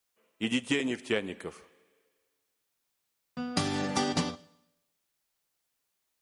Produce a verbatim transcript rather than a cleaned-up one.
и детей нефтяников.